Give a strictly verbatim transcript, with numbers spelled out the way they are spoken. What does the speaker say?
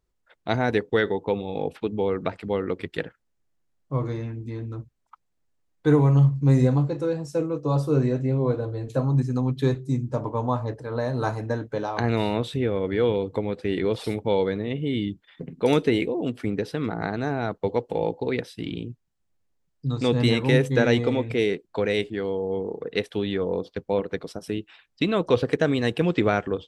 Ajá, de juego como fútbol, básquetbol, lo que quieras. Ok, entiendo. Pero bueno, mi idea más que todo es hacerlo todo a su debido tiempo, porque también estamos diciendo mucho de esto y tampoco vamos a ajetrear la, la agenda del Ah, pelado. no, sí, obvio, como te digo, son jóvenes y, como te digo, un fin de semana, poco a poco y así. No No sé, tiene mira que como estar ahí como que, que colegio, estudios, deporte, cosas así, sino cosas que también hay que motivarlos.